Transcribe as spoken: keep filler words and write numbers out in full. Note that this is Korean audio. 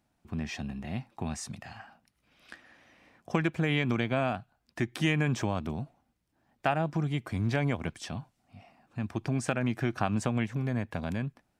보내주셨는데 고맙습니다. 콜드플레이의 노래가 듣기에는 좋아도 따라 부르기 굉장히 어렵죠. 그냥 보통 사람이 그 감성을 흉내냈다가는